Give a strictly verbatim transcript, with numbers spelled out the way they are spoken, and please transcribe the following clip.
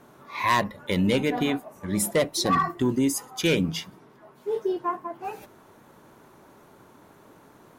had a negative reception to this change.